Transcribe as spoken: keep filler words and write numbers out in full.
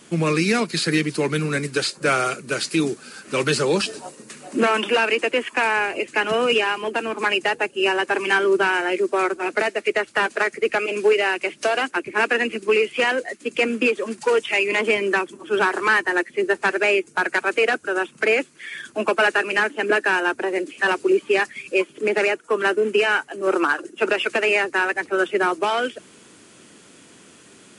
Anomalia, el que seria habitualment una nit d'estiu del mes d'agost? Doncs la veritat és que, és que no, hi ha molta normalitat aquí a la terminal u de l'aeroport del Prat. De fet, està pràcticament buida a aquesta hora. El que fa la presència policial, sí que hem vist un cotxe i un agent dels Mossos armat a l'accés de serveis per carretera, però després, un cop a la terminal, sembla que la presència de la policia és més aviat com la d'un dia normal. Sobre això que deies de la cancel·lació de vols,